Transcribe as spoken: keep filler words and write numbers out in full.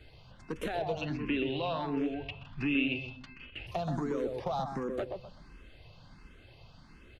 The cabins below the embryo proper, but